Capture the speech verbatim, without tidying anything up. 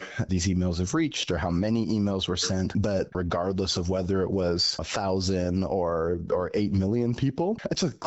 these emails have reached or how many emails were sent. But regardless of whether it was a thousand or or eight million people, it's a